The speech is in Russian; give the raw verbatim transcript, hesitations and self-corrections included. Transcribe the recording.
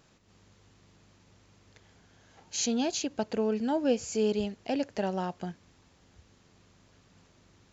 щенячий патруль новые серии электролапы